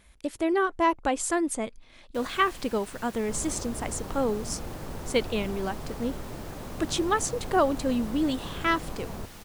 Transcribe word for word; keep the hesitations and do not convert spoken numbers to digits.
If they're not back by sunset, you'll have to go for other assistance, I suppose," said Anne reluctantly. "But you mustn't go until you really have to."